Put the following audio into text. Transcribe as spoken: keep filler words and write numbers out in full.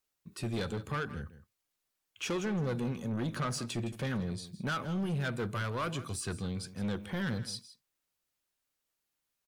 to the other partner. Children living in reconstituted families not only have their biological siblings and their parents,